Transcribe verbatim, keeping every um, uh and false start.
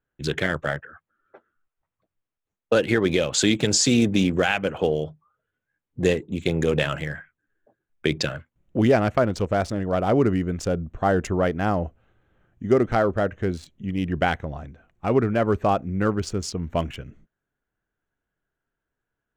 He's a chiropractor. But here we go. So you can see the rabbit hole that you can go down here big time. Well, yeah, and I find it so fascinating, right? I would have even said prior to right now, you go to chiropractor because you need your back aligned. I would have never thought nervous system function.